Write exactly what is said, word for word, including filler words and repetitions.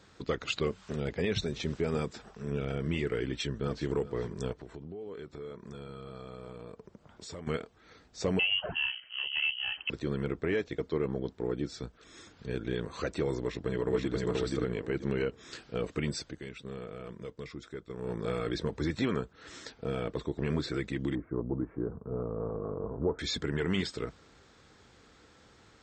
Так что, конечно, чемпионат мира или чемпионат Европы по футболу — это самое, самое спортивное мероприятие, которые могут проводиться, или хотелось бы, чтобы они проводились в нашей стране. Поэтому я, в принципе, конечно, отношусь к этому весьма позитивно, поскольку у меня мысли такие были еще будущие в офисе премьер-министра.